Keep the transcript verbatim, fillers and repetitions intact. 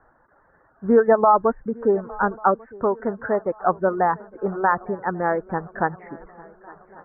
Villalobos became an outspoken critic of the left in Latin American countries.